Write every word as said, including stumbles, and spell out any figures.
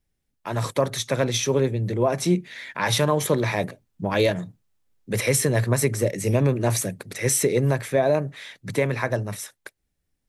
انا اخترت اشتغل الشغل من دلوقتي عشان اوصل لحاجة معينة. بتحس انك ماسك ز- زمام بنفسك، بتحس انك فعلا بتعمل حاجة لنفسك.